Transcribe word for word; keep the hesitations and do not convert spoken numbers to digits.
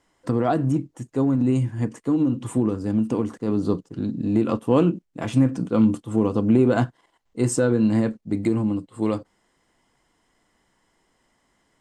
طب العقد دي بتتكون ليه؟ هي بتتكون من الطفولة زي ما انت قلت كده بالظبط. ليه الأطفال؟ عشان هي بتبقى من الطفولة. طب ليه بقى؟ ايه السبب ان هي بتجيلهم من الطفولة؟